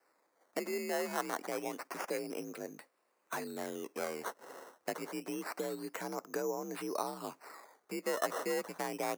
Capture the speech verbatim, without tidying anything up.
And you know how much I want to stay in England. I know, Rose. But if you do stay, you cannot go on as you are. People are sure to find out